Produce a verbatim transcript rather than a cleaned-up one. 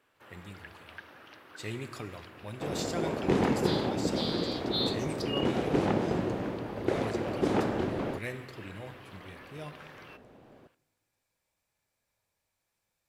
엔딩 곡이에요. 제이미 컬럼. 먼저 시작은 컨텍스트가 시작합니다. 제이미 컬럼이 그랜 토리노 준비했고요.